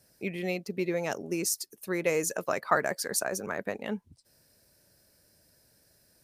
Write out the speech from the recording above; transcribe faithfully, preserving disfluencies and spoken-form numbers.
You do need to be doing at least three days of like hard exercise, in my opinion.